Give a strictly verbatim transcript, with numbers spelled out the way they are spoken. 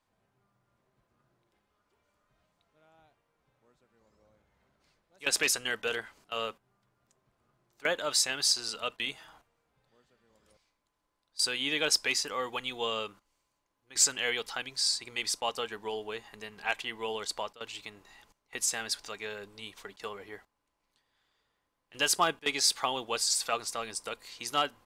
You got space on nerd better. Uh, threat of Samus is up B. So you either gotta space it, or when you uh mix some aerial timings, you can maybe spot dodge or roll away, and then after you roll or spot dodge, you can hit Samus with like a knee for the kill right here. And that's my biggest problem with West's Falcon style against Duck. He's not